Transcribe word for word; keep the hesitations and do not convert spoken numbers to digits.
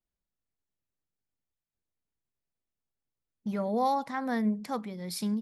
有哦，他们特别的新